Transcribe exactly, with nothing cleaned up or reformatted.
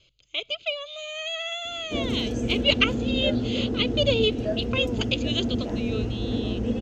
I think fake [one] lah. Have you ask him? I feel that he he finds excuses to talk to you only.